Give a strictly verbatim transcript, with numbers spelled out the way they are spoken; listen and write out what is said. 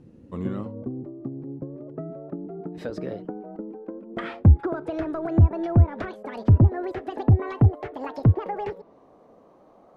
On you now? It feels good. I grew up in limbo and never knew where the point started. Memories of best making my life in the like it. Never really